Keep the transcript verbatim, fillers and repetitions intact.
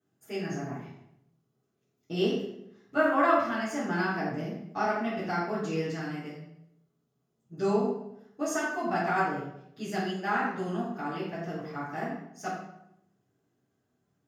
से नजर आए। एक, वह रोड़ा उठाने से मना कर दे और अपने पिता को जेल जाने दे। दो, वो सबको बता दे कि जमींदार दोनों काले पत्थर उठाकर सब